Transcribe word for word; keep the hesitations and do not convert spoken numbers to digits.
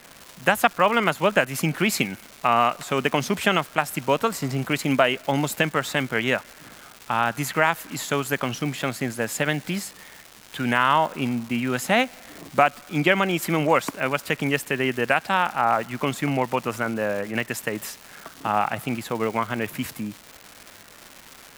That's a problem as well that is increasing. Uh, so the consumption of plastic bottles is increasing by almost ten percent per year. Uh, this graph shows the consumption since the seventies to now in the U S A. But in Germany, it's even worse. I was checking yesterday the data. Uh, you consume more bottles than the United States. Uh, I think it's over one hundred fifty